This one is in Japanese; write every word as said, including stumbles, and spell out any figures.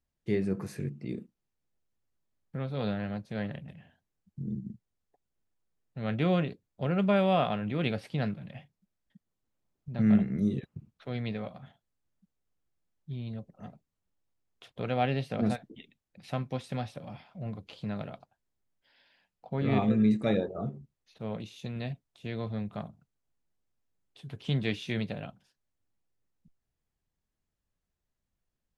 継続するっていう。それはそうだね。間違いないね。うん、まあ、料理、俺の場合はあの料理が好きなんだね。だから、うん、いいそういう意味ではいいのかな。ちょっと俺はあれでしたわ。さっき散歩してましたわ。音楽聴きながら。こういう、あの短い間そう、一瞬ね、じゅうごふんかん。ちょっと近所一周みたいな。